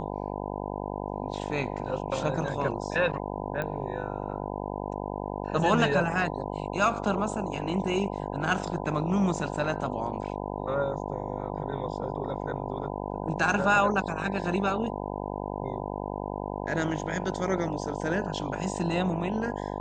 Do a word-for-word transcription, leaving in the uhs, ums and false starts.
مش يا فاكر، مش اسطى فاكر ده كان في خالص. بالي في بالي يا طب اقول لك على حزيني. حاجه، ايه اكتر مثلا يعني انت ايه، انا عارفك انت مجنون مسلسلات ابو عمرو. اه يا اسطى انا بحب المسلسلات والافلام دولت. انت عارف ده بقى، اقول حاجه. لك على حاجه غريبه قوي. انا مش بحب اتفرج على مسلسلات عشان بحس ان هي ممله،